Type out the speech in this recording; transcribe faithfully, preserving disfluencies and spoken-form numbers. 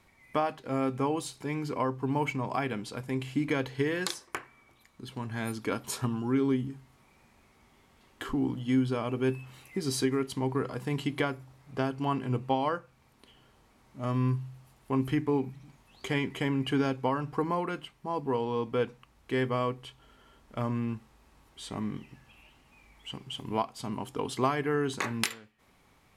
But uh, those things are promotional items. I think he got his. This one has got some really cool use out of it. He's a cigarette smoker. I think he got that one in a bar. Um, when people came came into that bar and promoted Marlboro a little bit, gave out um, some some some lot some of those lighters and uh,